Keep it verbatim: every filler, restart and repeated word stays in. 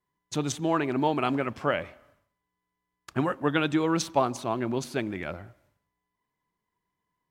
So this morning, in a moment, I'm going to pray. And we're, we're going to do a response song, and we'll sing together.